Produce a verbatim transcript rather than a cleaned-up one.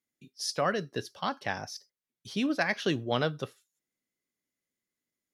started this podcast, he was actually one of the